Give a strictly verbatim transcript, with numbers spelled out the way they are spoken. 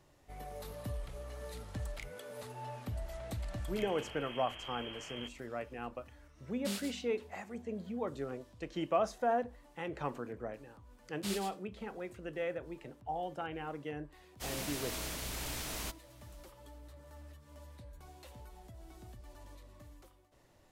We know it's been a rough time in this industry right now, but we appreciate everything you are doing to keep us fed and comforted right now. And you know what? We can't wait for the day that we can all dine out again and be with you.